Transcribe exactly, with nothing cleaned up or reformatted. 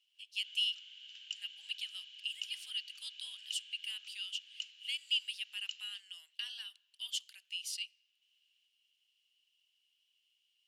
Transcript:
Γιατί, να πούμε και εδώ, είναι διαφορετικό το να σου πει κάποιος δεν είμαι για παραπάνω, αλλά όσο κρατήσει.